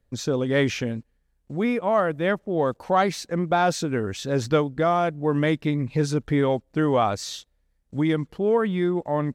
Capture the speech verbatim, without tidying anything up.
reconciliation. We are, therefore, Christ's ambassadors, as though God were making his appeal through us. We implore you on